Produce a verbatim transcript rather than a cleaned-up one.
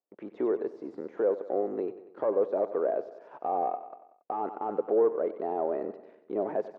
P Tour this season. Trails only Carlos Alcaraz uh, on on the board right now, and you know has